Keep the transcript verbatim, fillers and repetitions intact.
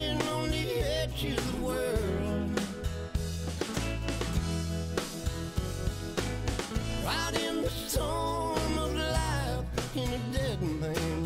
on the edge of the world, right in the storm of life, in a dead man.